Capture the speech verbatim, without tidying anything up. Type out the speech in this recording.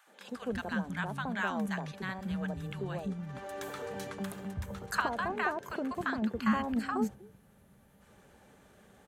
ที่คุณกำลังรับฟังเราจากที่นั่นในวันนี้ด้วยขอต้อนรับคุณผู้ฟังทุกท่านเข้า